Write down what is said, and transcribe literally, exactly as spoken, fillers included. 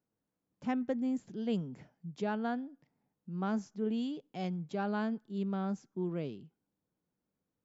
Tampines Link, Jalan Mastuli and Jalan Emas Urai